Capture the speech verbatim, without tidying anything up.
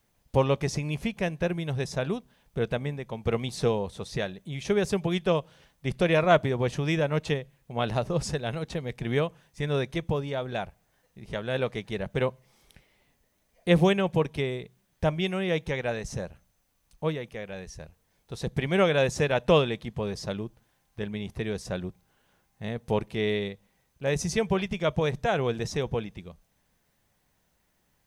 por lo que significa en términos de salud, pero también de compromiso social. Y yo voy a hacer un poquito de historia rápido, porque Judith anoche, como a las doce de la noche, me escribió diciendo de qué podía hablar. Y dije, habla de lo que quieras. Pero es bueno porque también hoy hay que agradecer. Hoy hay que agradecer. Entonces, primero agradecer a todo el equipo de salud, del Ministerio de Salud, ¿eh? porque la decisión política puede estar, o el deseo político.